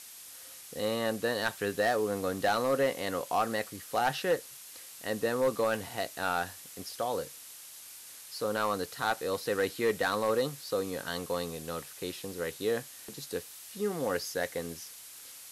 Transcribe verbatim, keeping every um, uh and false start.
And then after that, we're going to go and download it, and it'll automatically flash it, and then we'll go and uh, install it. So now on the top, it'll say right here, downloading, so your ongoing notifications right here. Just a few more seconds,